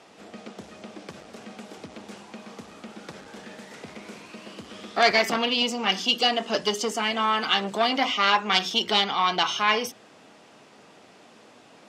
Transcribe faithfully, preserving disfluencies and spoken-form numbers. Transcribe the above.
Alright guys, so I'm going to be using my heat gun to put this design on. I'm going to have my heat gun on the high